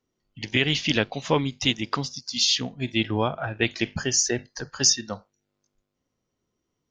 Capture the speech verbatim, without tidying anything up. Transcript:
Il vérifie la conformité des constitutions et des lois avec les préceptes précédents.